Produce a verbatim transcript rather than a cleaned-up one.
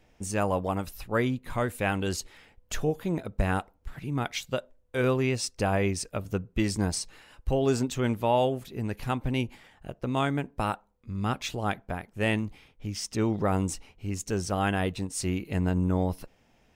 Zeller, one of three co-founders, talking about pretty much the earliest days of the business. Paul isn't too involved in the company at the moment, but much like back then, he still runs his design agency in the North